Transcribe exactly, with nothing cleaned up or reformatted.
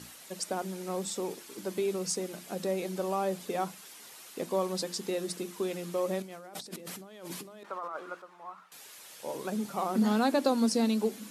tänne noussut The Beatlesin A Day in the Life ja, ja kolmoseksi tietysti Queenin Bohemian Rhapsody, että noi, noi tavallaan yllätä mua ollenkaan. No on aika tommosia niinku